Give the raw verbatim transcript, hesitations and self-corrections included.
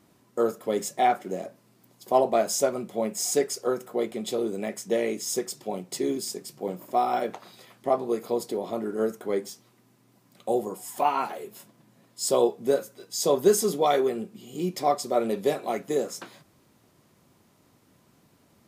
earthquakes after that. It's followed by a seven point six earthquake in Chile the next day, six point two, six point five, probably close to one hundred earthquakes over five. So this, so this is why when he talks about an event like this,